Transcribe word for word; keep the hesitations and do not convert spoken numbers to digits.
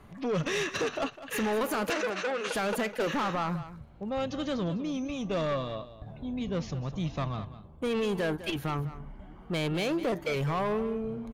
怖。什么？我长得太恐怖，你长得才可怕吧？我们玩这个叫什么秘密的秘密的什么地方啊？秘密的地方，美美的地方。